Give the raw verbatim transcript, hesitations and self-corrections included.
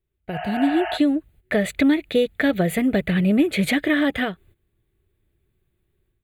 पता नहीं क्यों कस्टमर केक का वजन बताने में झिझक रहा था।